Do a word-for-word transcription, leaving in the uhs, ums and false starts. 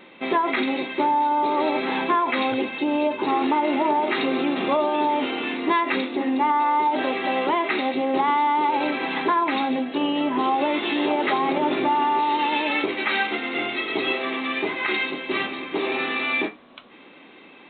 So beautiful, I wanna give all my love to you, boy. Not just tonight, but the rest of your life. I wanna be always here by your side.